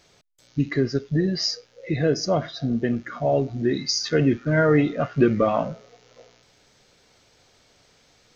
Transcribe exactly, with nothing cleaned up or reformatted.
Because of this, he has often been called the Stradivari of the bow.